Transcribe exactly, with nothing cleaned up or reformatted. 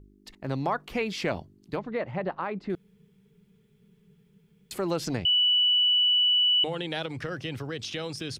and The Mark Kaye Show. Don't forget, head to iTunes for listening. Morning, Adam Kirk in for Rich Jones this